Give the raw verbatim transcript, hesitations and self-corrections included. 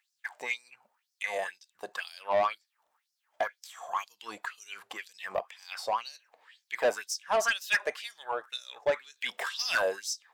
thing and the dialogue, I probably could have given him a pass on it, because it's... How does that affect the camera work, though? Like, because